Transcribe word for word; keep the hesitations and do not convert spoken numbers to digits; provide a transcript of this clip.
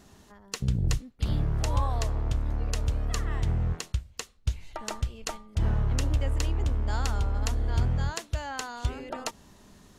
People. Don't even know. I mean, he doesn't even know.